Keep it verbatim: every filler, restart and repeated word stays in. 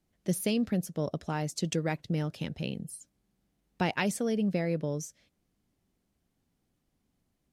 The same principle applies to direct mail campaigns. By isolating variables,